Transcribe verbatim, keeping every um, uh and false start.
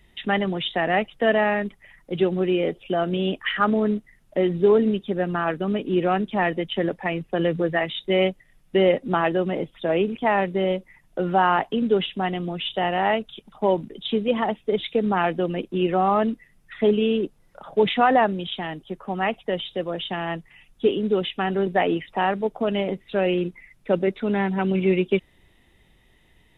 دشمن مشترک دارند. جمهوری اسلامی همون ظلمی که به مردم ایران کرده چهل و پنج سال گذشته به مردم اسرائیل کرده و این دشمن مشترک خب چیزی هستش که مردم ایران خیلی خوشحالم میشن که کمک داشته باشن که این دشمن رو ضعیفتر بکنه اسرائیل تا بتونن همون جوری که